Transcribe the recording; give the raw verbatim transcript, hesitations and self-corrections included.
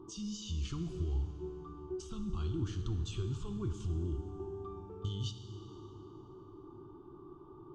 机洗生活，三百六十度全方位服务，一